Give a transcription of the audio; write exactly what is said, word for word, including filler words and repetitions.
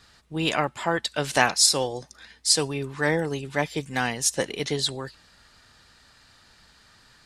We are part of that soul, so we rarely recognize that it is working.